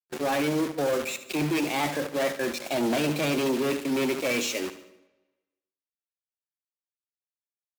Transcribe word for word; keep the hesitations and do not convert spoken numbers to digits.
writing reports, keeping accurate records, and maintaining good communication.